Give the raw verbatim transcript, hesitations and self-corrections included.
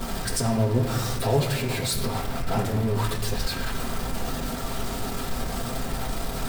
Гэсэн хамаагүй тоглолт хийх ёстой. Аа тийм хүүхдэд зарч.